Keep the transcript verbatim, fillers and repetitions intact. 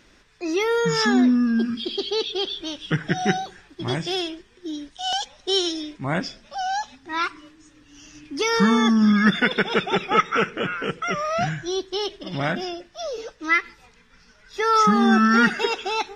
Mais? Mais? Mais?